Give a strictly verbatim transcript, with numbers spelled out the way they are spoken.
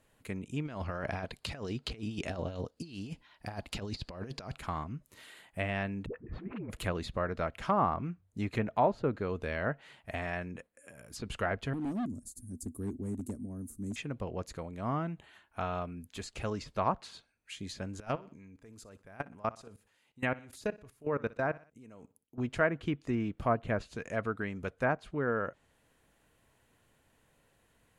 You can email her at Kelly, K E L L E, at kelly sparta dot com. And speaking of kelly sparta dot com, you can also go there and uh, subscribe to her mailing list. It's a great way to get more information about what's going on, um, just Kelly's thoughts she sends out and things like that. And lots of, you know, you've said before that that, you know, we try to keep the podcast evergreen, but that's where